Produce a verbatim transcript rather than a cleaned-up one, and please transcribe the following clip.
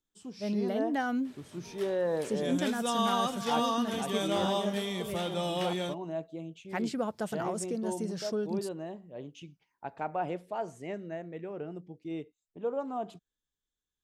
Sushi wenn Länder sich international verhalten, kann ich überhaupt davon ausgehen, dass diese Schulden... Coisa, né? A gente acaba refazendo, né? Melhorando, porque... Melhorou não, tipo,